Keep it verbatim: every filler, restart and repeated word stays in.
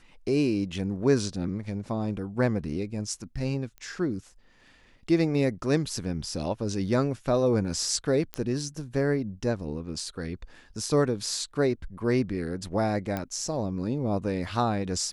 Age and wisdom can find a remedy against the pain of truth, giving me a glimpse of himself as a young fellow in a scrape that is the very devil of a scrape, the sort of scrape greybeards wag at solemnly while they hide a